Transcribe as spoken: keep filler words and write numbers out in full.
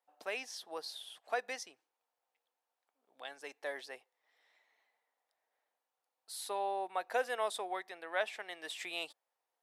place was quite busy. Wednesday, Thursday. So my cousin also worked in the restaurant industry, and